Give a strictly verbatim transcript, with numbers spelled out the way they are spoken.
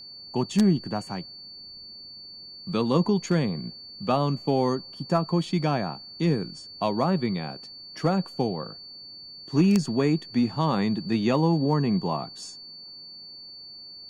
ご注意ください。The local train bound for Kitakoshigaya is arriving at track four. Please wait behind the yellow warning blocks.